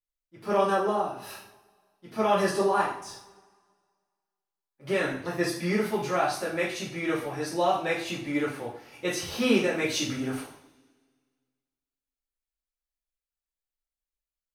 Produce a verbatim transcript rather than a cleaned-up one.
You put on that love. You put on his delight. Again, like this beautiful dress that makes you beautiful. His love makes you beautiful. It's he that makes you beautiful.